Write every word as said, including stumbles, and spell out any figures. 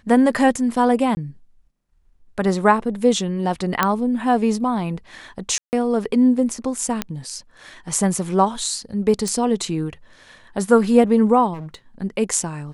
Then the curtain fell again. But his rapid vision left in Alvan Hervey's mind a trail of invincible sadness, a sense of loss and bitter solitude, as though he had been robbed and exiled.